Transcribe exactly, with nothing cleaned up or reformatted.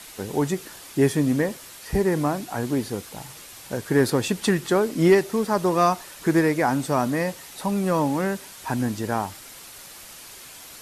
거예요. 오직 예수님의 세례만 알고 있었다. 그래서 십칠 절, 이에 두 사도가 그들에게 안수하매 성령을 받는지라.